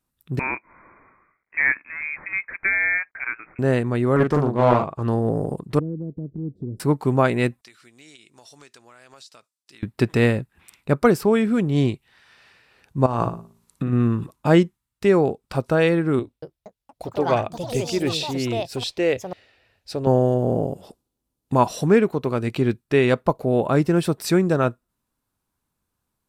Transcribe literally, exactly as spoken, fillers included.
で、まあ、言われたのが、あの、ドライバーとアプローチがすごくうまいねっていうふうに、まあ、褒めてもらいましたって言ってて、やっぱりそういうふうに、まあ、うん、相手を称えることができるし、そして、その、まあ、褒めることができるって、やっぱこう、相手の人強いんだなっ